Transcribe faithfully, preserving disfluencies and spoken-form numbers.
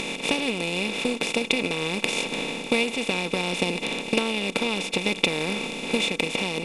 Suddenly, Fuchs looked at Max, raised his eyebrows and nodded across to Victor, who shook his head.